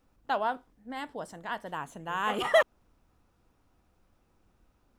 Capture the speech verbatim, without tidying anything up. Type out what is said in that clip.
แต่ว่าแม่ผัวฉันก็อาจจะด่าฉันได้